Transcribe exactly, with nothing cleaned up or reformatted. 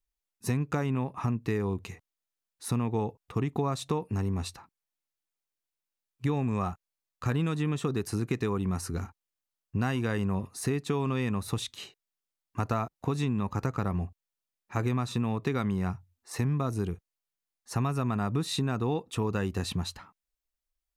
全壊の判定を受け、その後取り壊しとなりました。業務は仮の事務所で続けておりますが、内外の成長の絵の組織、また個人の方からも励ましのお手紙や千羽鶴、さまざまな物資などを頂戴いたしました。